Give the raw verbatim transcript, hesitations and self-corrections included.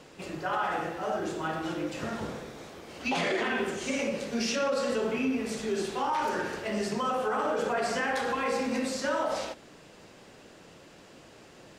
to die that others might live eternally. He's the kind of king who shows his obedience to his Father and his love for others by sacrificing himself.